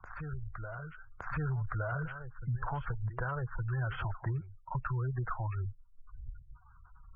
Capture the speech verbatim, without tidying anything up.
sur une plage, sur une plage, il prend sa guitare et se met à chanter, entouré d'étrangers.